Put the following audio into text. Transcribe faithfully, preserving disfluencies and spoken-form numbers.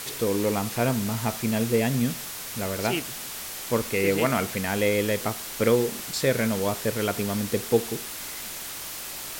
Esto lo lanzaron más a final de año, la verdad. Sí. Porque, sí, sí. bueno, al final el iPad Pro se renovó hace relativamente poco.